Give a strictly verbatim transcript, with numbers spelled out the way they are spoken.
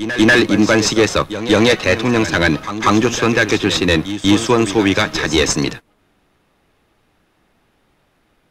이날 임관식에서 영예 대통령상은 광주수원대학교 출신인 이수원 소위가 차지했습니다.